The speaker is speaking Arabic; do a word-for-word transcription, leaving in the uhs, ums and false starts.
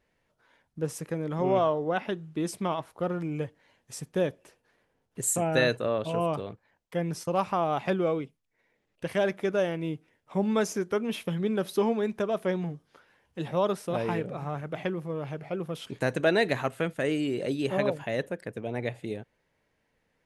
بس كان اللي مم. هو واحد بيسمع افكار ال- الستات. ف الستات، اه اه شفته. كان الصراحة حلو قوي. تخيل كده يعني، هما الستات مش فاهمين نفسهم، انت بقى فاهمهم. الحوار الصراحة ايوه، هيبقى هيبقى حلو ف- هيبقى حلو فشخ. انت هتبقى ناجح حرفيا في اي اي حاجه في اه حياتك، هتبقى ناجح فيها.